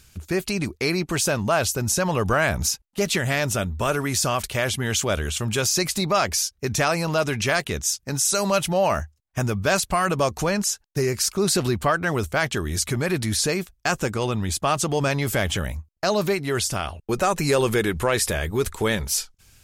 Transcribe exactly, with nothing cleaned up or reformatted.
fifty to eighty percent less than similar brands. Get your hands on buttery soft cashmere sweaters from just sixty bucks, Italian leather jackets, and so much more. And the best part about Quince, they exclusively partner with factories committed to safe, ethical, and responsible manufacturing. Elevate your style without the elevated price tag with Quince.